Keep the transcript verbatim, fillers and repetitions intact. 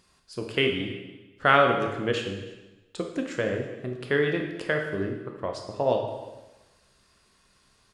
So Katy, proud of the commission, took the tray and carried it carefully across the hall.